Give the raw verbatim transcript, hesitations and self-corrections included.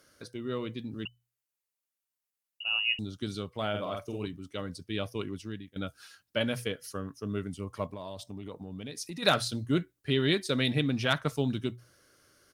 let's be real, it didn't really as good as a player that I thought he was going to be. I thought he was really going to benefit from from moving to a club like Arsenal. We got more minutes. He did have some good periods. I mean, him and Xhaka formed a good